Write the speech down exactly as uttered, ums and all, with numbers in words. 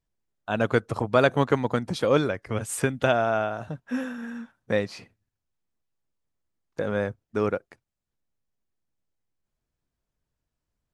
انا كنت خد بالك ممكن ما كنتش اقول لك بس انت. ماشي. تمام، دورك.